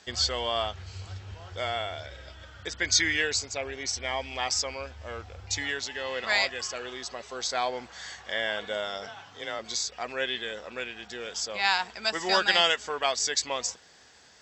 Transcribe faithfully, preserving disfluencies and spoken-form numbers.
And so uh, uh, it's been two years since I released an album last summer, or two years ago in right. August I released my first album, and uh, you know I'm just I'm ready to I'm ready to do it. So yeah, it must we've been working nice. on it for about six months.